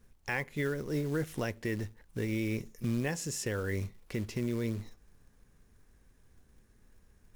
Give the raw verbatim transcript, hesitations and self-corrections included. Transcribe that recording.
accurately reflected the necessary continuing